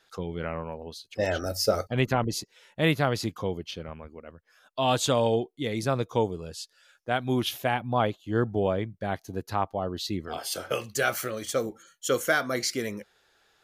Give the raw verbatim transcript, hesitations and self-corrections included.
COVID. I don't know the whole situation. Damn, that sucks. Anytime I see, anytime I see COVID shit, I'm like, whatever. Uh, so yeah, he's on the COVID list. That moves Fat Mike, your boy, back to the top wide receiver. Oh, so he'll definitely. So so Fat Mike's getting